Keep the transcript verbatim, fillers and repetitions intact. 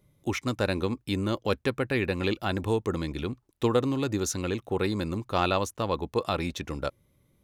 ഉഷ്ണതരംഗം ഇന്ന് ഒറ്റപ്പെട്ട ഇടങ്ങളിൽ അനുഭവപ്പെടുമെങ്കിലും തുടർന്നുള്ള ദിവസങ്ങളിൽ കുറയുമെന്നും കാലാവസ്ഥാ വകുപ്പ് അറിയിച്ചിട്ടുണ്ട്.